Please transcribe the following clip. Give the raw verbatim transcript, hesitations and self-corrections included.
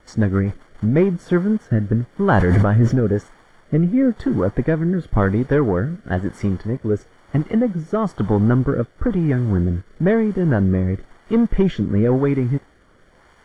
Snuggery maidservants had been flattered by his notice, and here too at the governor's party there were, as it seemed to Nicholas, an inexhaustible number of pretty young women, married and unmarried, impatiently awaiting him.